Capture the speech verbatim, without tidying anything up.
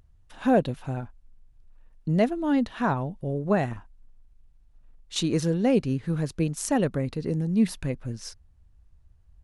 heard of her, never mind how or where. She is a lady who has been celebrated in the newspapers.